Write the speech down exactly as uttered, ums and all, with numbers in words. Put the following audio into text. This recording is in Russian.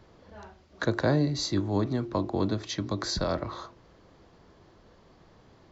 какая сегодня погода в чебоксарах